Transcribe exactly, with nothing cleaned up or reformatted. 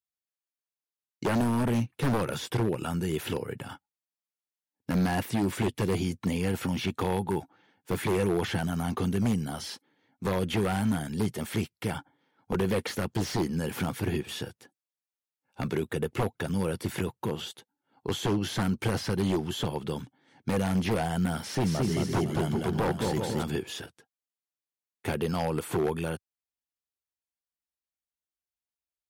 Januari kan vara strålande i Florida. När Matthew flyttade hit ner från Chicago för flera år sedan än han kunde minnas var Joanna en liten flicka och det växte apelsiner framför huset. Han brukade plocka några till frukost och Susan pressade juice av dem medan Joanna simmade i poolen på baksidan av huset. Kardinalfåglar